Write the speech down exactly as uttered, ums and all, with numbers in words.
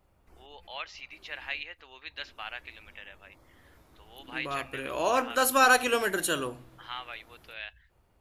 वो और सीधी चढ़ाई है तो वो भी दस बारह किलोमीटर है भाई। तो वो भाई बाप रे, और दस बारह किलोमीटर चलो। हाँ भाई वो तो है।